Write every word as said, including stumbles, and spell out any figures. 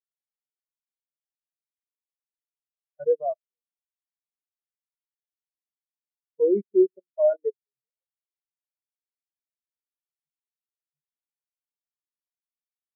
अरे बाप! कोई चीज़ तुम पाल लेते